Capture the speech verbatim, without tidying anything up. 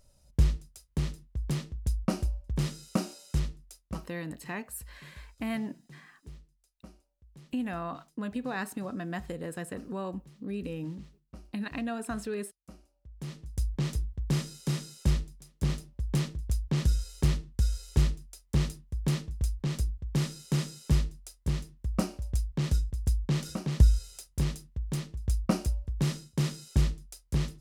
there in the text. And, you know, when people ask me what my method is, I said, well, reading. And I know it sounds really